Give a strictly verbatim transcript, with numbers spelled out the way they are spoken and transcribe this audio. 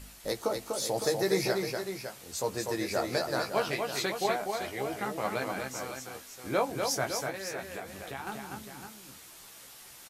Écoute, Écoute, ils sont écoute, intelligents. intelligents. Ils sont intelligents. Maintenant, moi, j'ai, tu sais quoi? J'ai aucun problème avec ça. Là où ça sert,